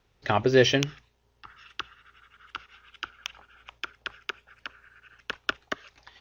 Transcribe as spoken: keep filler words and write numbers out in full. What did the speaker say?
composition,